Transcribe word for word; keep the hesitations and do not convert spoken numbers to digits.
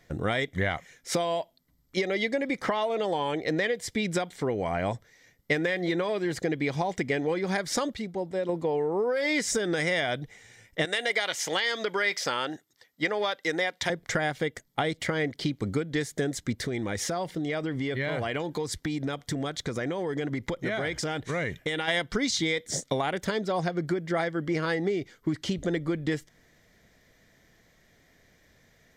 right? Yeah. So, you know, you're going to be crawling along, and then it speeds up for a while, and then you know there's going to be a halt again. Well, you'll have some people that'll go racing ahead, and then they got to slam the brakes on. You know what? In that type of traffic, I try and keep a good distance between myself and the other vehicle. Yeah. I don't go speeding up too much because I know we're going to be putting yeah, the brakes on. Right. And I appreciate a lot of times I'll have a good driver behind me who's keeping a good distance.